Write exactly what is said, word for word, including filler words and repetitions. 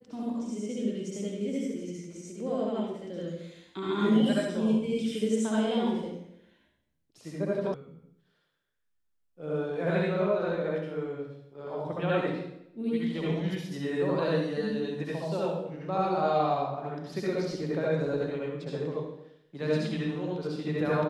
Quand ils essaient de le déstabiliser, c'est c'est beau avoir en fait euh, un, un œuf qui, était- qui faisait ce travail-là en fait. C'est exactement. Euh, Erling Haaland avec, avec le, euh, en première ligue. Oui, Oui. qui est robuste, il est lent. Là, il y a les défenseurs ont du mal à, à le pousser comme s'il était quand même Zlatan Ibrahimovic à l'époque. Il a dit qu'il est lourd parce qu'il était un